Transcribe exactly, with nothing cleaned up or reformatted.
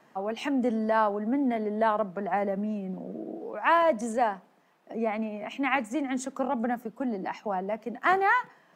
والحمد لله والمنة لله رب العالمين، وعاجزة يعني احنا عاجزين عن شكر ربنا في كل الأحوال، لكن أنا